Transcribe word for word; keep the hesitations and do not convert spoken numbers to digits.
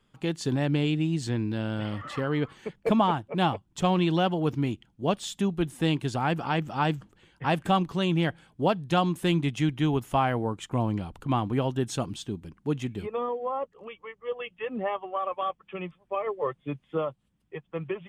and M eighties and uh, cherry. Come on, no, Tony, level with me. What stupid thing? Because I've, I've, I've, I've come clean here. What dumb thing did you do with fireworks growing up? Come on, we all did something stupid. What'd you do? You know what? We we really didn't have a lot of opportunity for fireworks. It's uh, it's been busy